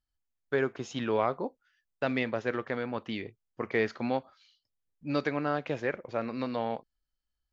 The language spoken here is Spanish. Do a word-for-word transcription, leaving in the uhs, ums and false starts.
pero que si lo hago, también va a ser lo que me motive, porque es como, no tengo nada que hacer, o sea, no, no, no,